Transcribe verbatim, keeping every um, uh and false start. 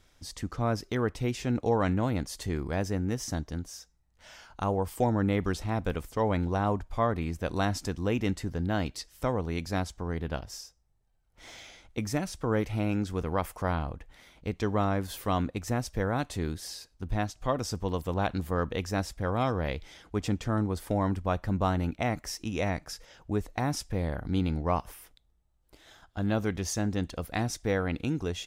to cause irritation or annoyance to, as in this sentence. Our former neighbor's habit of throwing loud parties that lasted late into the night thoroughly exasperated us. Exasperate hangs with a rough crowd. It derives from exasperatus, the past participle of the Latin verb exasperare, which in turn was formed by combining ex, ex, with asper, meaning rough. Another descendant of asper in English